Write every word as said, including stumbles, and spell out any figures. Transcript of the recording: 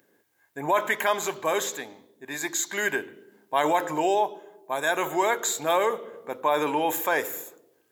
Then what becomes of boasting? It is excluded. By what law? By that of works? No, but by the law of faith.